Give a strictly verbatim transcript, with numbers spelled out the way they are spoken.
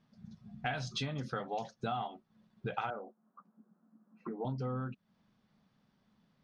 As Jennifer walked down the aisle, he wondered